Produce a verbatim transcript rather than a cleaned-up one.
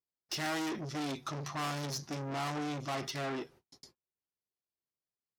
Vicariate V comprised the Maui Vicariate.